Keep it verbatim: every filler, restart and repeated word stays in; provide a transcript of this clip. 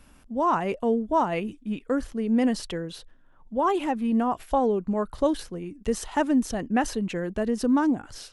Why, oh why, ye earthly ministers, why have ye not followed more closely this heaven-sent messenger that is among us?